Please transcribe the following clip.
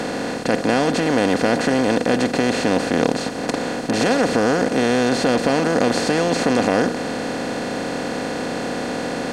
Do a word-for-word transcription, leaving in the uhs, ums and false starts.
technology, manufacturing, and educational fields. Jennifer is uh, founder of Sales from the Heart,